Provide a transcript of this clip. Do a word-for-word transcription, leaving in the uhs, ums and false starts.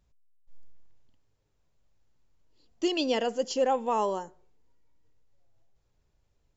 ты меня разочаровала